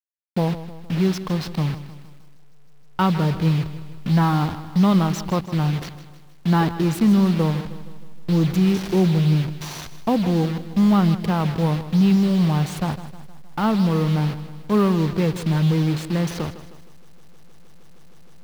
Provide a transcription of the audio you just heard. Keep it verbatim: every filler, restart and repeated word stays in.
for U S Customs Aberdeen na nọ na Scotland na ezinụlọ ụdị ogbenye. Ọ bụ nwa nke abụọ n'ime ụmụ asaa a mụrụ na Oral Roberts na Mary Slessor.